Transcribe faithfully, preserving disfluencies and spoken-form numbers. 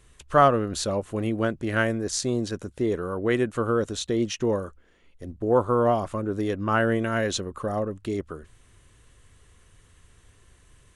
proud of himself when he went behind the scenes at the theater or waited for her at the stage door and bore her off under the admiring eyes of a crowd of gapers.